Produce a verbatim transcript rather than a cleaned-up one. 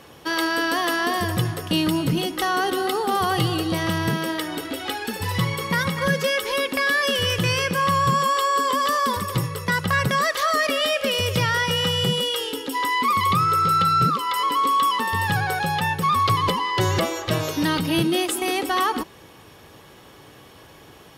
केउ भितरु आइला तांको जे भेटाई देबो ता पाद धरि भी जाई नघेने से बाबू